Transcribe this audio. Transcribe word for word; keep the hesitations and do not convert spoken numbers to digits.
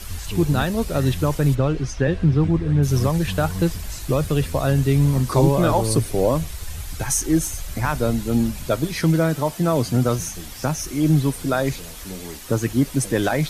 guten Eindruck. Also ich glaube, Benny Doll ist selten so gut in eine Saison gestartet, läuferisch vor allen Dingen. Und kommt so, mir also auch so vor. Das ist, ja, dann, dann, da will ich schon wieder drauf hinaus, ne? dass das eben so vielleicht das Ergebnis der leicht